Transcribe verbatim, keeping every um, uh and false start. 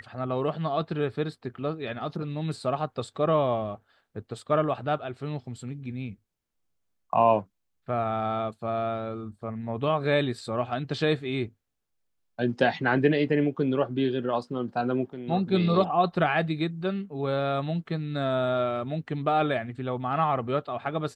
احنا لو رحنا قطر فيرست كلاس، يعني قطر النوم، الصراحة التذكرة التذكرة لوحدها ب ألفين وخمسمية جنيه. اه. ف... ف... فالموضوع غالي الصراحة، انت شايف ايه؟ انت احنا عندنا ايه تاني ممكن نروح بيه غير اصلا بتاع ده؟ ممكن نروح ممكن نروح بايه؟ قطر عادي جدا، وممكن آه، ممكن بقى يعني في لو معانا عربيات او حاجة، بس